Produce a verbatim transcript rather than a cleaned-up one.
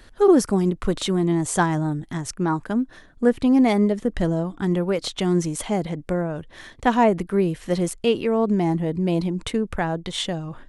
"Who is going to put you in an asylum?" asked Malcolm, lifting an end of the pillow under which Jonesy's head had burrowed, to hide the grief that his eight-year-old manhood made him too proud to show.